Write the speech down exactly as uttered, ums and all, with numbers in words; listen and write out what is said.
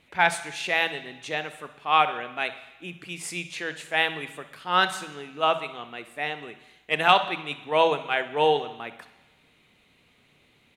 Pastor Shannon and Jennifer Potter and my E P C church family for constantly loving on my family and helping me grow in my role in my